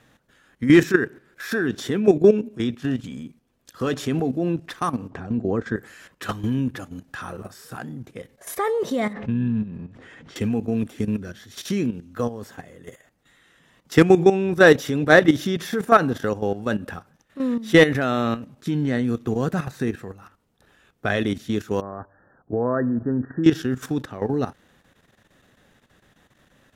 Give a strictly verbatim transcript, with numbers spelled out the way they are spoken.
于是视秦穆公为知己，和秦穆公畅谈国事，整整谈了三天。三天？嗯，秦穆公听的是兴高采烈。秦穆公在请百里奚吃饭的时候问他：“嗯，先生今年有多大岁数了？”百里奚说：“我已经七十出头了。”